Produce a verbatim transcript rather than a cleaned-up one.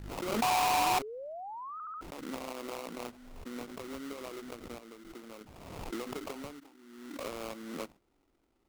No, no, no, no está viendo la línea final del túnel. Lógicamente, eh,